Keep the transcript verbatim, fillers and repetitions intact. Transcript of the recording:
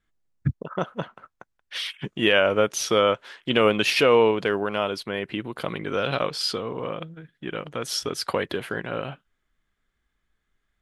Yeah, that's uh you know, in the show there were not as many people coming to that house, so uh you know, that's that's quite different. Uh